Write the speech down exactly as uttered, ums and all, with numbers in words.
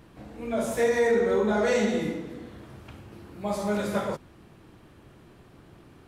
Una Selva, una Benny, más o menos esta cosa.